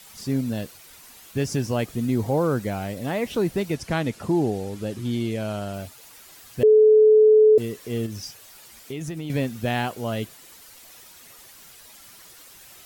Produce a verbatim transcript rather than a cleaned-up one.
assume that this is like the new horror guy, and I actually think it's kind of cool that he uh, that it is isn't even that like